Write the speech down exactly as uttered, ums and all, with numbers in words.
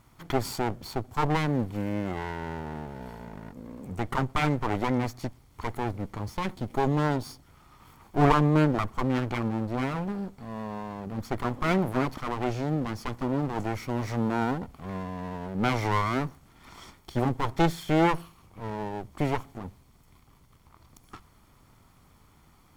que ce, ce problème du, euh, des campagnes pour le diagnostic précoce du cancer qui commence au lendemain de la Première Guerre mondiale, euh, donc ces campagnes vont être à l'origine d'un certain nombre de changements euh, majeurs qui vont porter sur euh, plusieurs points.